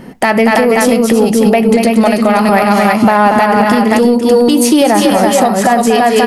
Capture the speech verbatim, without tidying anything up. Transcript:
তাদেরকে হচ্ছে একটু ব্যাকডেটেড মনে করা হয় বা তাদেরকে একটু পিছিয়ে রাখা হয় সব কাজে,